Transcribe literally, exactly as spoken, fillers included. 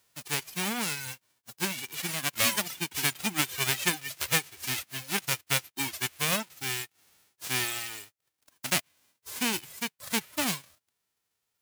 situation euh, un peu génératrice d'anxiété. Ce trouble sur l'échelle du stress, si je puis dire, ça se place où? C'est fort, c'est... c'est... Ben, c'est, c'est très fort.